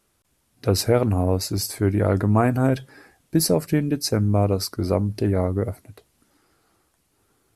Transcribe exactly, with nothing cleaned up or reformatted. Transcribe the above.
Das Herrenhaus ist für die Allgemeinheit bis auf den Dezember das gesamte Jahr geöffnet.